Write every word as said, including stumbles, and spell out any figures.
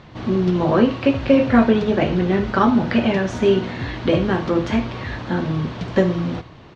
mỗi cái cái property như vậy mình nên có một cái L L C để mà protect um, từng